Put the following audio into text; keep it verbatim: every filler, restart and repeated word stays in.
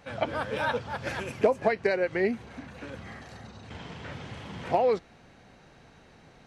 Don't point that at me. Paul is